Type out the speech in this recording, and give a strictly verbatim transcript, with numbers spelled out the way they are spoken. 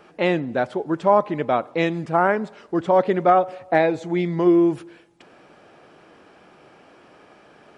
End. That's what we're talking about. End times. We're talking about as we move